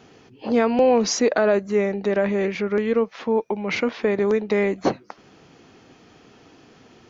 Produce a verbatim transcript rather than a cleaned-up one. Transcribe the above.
nyamunsi aragendera hejuru y'urupfu umushoferi w'indege